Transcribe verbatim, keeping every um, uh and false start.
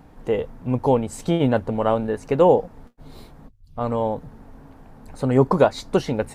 って向こうに好きになってもらうんですけど、あのその欲が、嫉妬心が